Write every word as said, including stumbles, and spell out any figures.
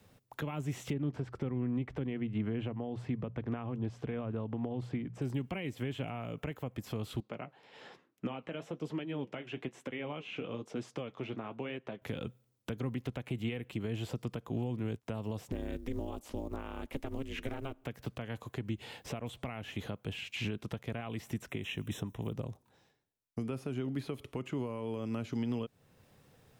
kvázi stenu, cez ktorú nikto nevidí, vieš, a mohol si iba tak náhodne strieľať, alebo mohol si cez ňu prejsť, vieš, a prekvapiť svojho supera. No a teraz sa to zmenilo tak, že keď strieľaš cez to akože náboje, tak, tak robí to také dierky, vieš, že sa to tak uvoľňuje, tá vlastne dymová clona. Keď tam hodíš granát, tak to tak ako keby sa rozpráši, chápeš? Čiže je to také realistickejšie, by som povedal. Zdá sa, že Ubisoft počúval našu minulé